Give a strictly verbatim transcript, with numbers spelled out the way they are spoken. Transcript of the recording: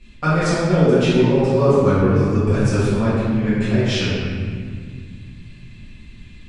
I guess I know that you will not love my brother the better for my communication.